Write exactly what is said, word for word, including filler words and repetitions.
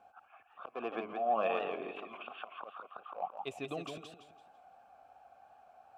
Très bel événement et c'est une cherche très très fort. Et c'est donc